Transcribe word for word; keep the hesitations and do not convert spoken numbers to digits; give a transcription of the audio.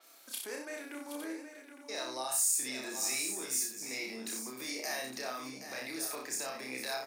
Finn made into a movie? Yeah, Lost City of the Z was made into a movie, and um, my newest book is now being adapted.